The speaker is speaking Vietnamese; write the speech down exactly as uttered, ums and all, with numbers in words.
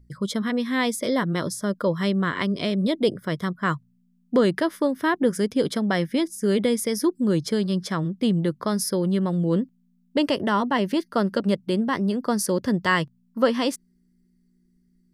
không hai hai sẽ là mẹo soi cầu hay mà anh em nhất định phải tham khảo. Bởi các phương pháp được giới thiệu trong bài viết dưới đây sẽ giúp người chơi nhanh chóng tìm được con số như mong muốn. Bên cạnh đó, bài viết còn cập nhật đến bạn những con số thần tài. Vậy hãy